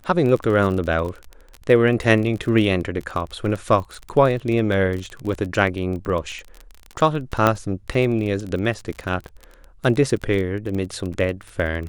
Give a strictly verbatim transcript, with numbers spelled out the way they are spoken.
Having looked around about, they were intending to re-enter the copse when a fox quietly emerged with a dragging brush, trotted past them tamely as a domestic cat, and disappeared amid some dead fern.